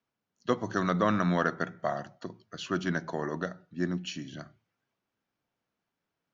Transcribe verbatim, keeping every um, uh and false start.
Dopo che una donna muore per parto, la sua ginecologa viene uccisa.